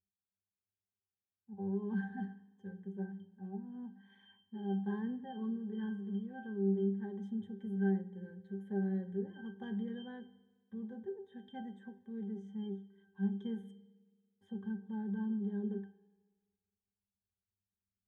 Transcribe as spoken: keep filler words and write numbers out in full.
O! Çok güzel. A! Eee, ben de onu biraz biliyorum. Benim kardeşim çok izlerdi, çok severdi. Hatta bir aralar burada değil mi, Türkiye'de çok böyle şey, herkes sokaklardan bir anda